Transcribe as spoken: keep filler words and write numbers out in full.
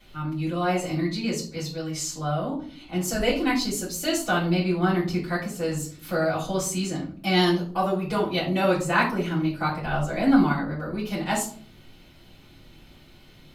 um, utilize energy is, is really slow. And so they can actually subsist on maybe one or two carcasses for a whole season. And although we don't yet know exactly how many crocodiles are in the Mara River, we can estimate